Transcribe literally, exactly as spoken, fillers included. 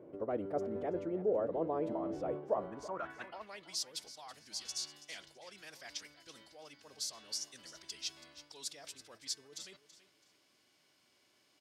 providing custom cabinetry and more from online to on-site. From Minnesota, an online resource for log enthusiasts, and Quality Manufacturing, building quality portable sawmills in their reputation. Closed captioning for a piece of the woods is made